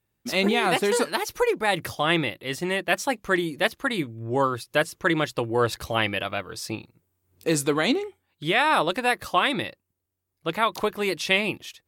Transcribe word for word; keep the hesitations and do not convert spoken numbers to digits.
It's and pretty, yeah, that's, there's a, that's pretty bad climate, isn't it? That's like pretty. That's pretty worse. That's pretty much the worst climate I've ever seen. Is the raining? Yeah, look at that climate. Look how quickly it changed.